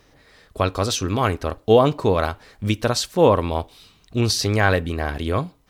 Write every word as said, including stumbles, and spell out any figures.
qualcosa sul monitor, o ancora vi trasformo un segnale binario